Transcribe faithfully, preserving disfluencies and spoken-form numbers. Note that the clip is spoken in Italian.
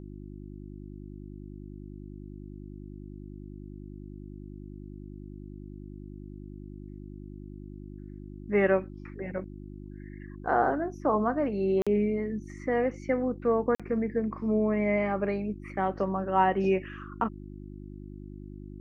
Vero, vero. Uh, non so, magari se avessi avuto qualche amico in comune avrei iniziato magari a